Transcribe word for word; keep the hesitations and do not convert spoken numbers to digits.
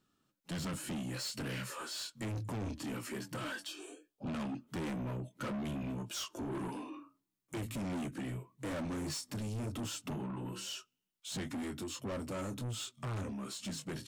Desafie as trevas, encontre a verdade. Não tema o caminho obscuro. Equilíbrio é a maestria dos tolos. Segredos guardados, armas desperdiçadas.